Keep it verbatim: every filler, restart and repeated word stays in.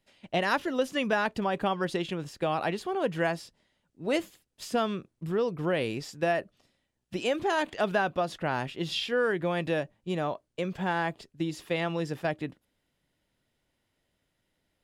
And after listening back to my conversation with Scott, I just want to address with some real grace that the impact of that bus crash is sure going to, you know, impact these families affected